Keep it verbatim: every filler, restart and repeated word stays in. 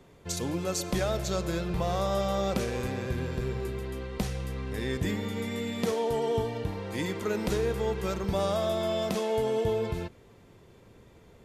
Sulla spiaggia del mare ed io ti prendevo per mano